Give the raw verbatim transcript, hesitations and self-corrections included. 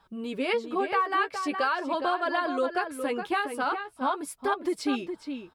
निवेश घोटालाक शिकार होबय वला लोकक संख्यासँ हम स्तब्ध छी।